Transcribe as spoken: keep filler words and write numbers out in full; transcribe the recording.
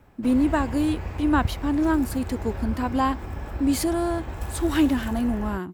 बेनि बागै बिमा बिफानो आं सैथोखौ खोन्थाब्ला बिसोरो सहायनो हानाय नङा।